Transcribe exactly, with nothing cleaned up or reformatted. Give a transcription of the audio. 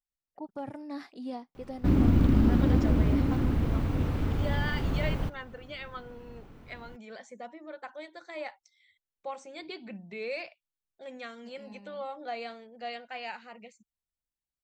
Aku pernah, iya, itu enak banget. Aku udah coba ya. Iya, iya itu ngantrinya emang emang gila sih. Tapi menurut aku itu kayak porsinya dia gede, ngenyangin hmm. gitu loh, nggak yang nggak yang kayak harga